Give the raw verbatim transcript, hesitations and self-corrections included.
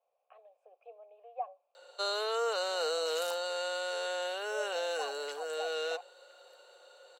อ่านหนังสือพิมพ์วันนี้หรือยัง